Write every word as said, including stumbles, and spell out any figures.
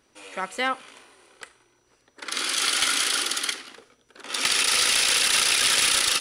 Drops out.